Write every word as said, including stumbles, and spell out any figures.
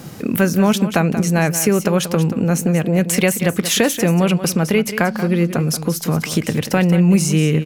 Возможно, там, не знаю, в силу того, что у нас, например, нет средств для путешествий, мы можем посмотреть, как выглядит там искусство, какие-то виртуальные музеи.